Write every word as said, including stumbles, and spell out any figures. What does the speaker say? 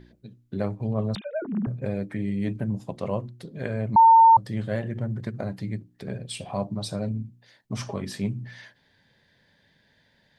لو هو مثلا آه، بيدمن مخدرات، آه، المخدرات دي غالبا بتبقى نتيجة آه، صحاب مثلا مش كويسين.